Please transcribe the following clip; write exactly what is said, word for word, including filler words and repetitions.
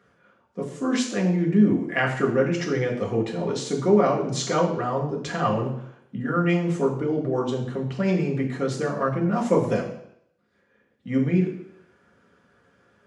The first thing you do after registering at the hotel is to go out and scout around the town, yearning for billboards and complaining because there aren't enough of them. You meet